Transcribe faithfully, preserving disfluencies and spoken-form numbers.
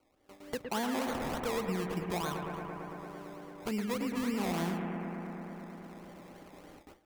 It almost scared me to death. When what did you know?